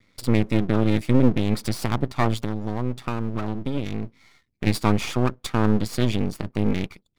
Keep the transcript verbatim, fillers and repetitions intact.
estimate the ability of human beings to sabotage their long-term well-being based on short-term decisions that they make